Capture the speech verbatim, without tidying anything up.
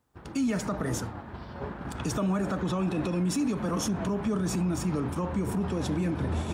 y ya está presa. Esta mujer está acusada de intento de homicidio, pero su propio recién nacido, el propio fruto de su vientre,